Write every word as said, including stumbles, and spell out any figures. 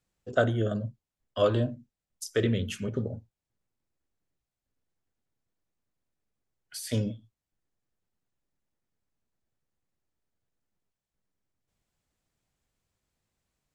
vegetariano. Olha, experimente, muito bom. Sim.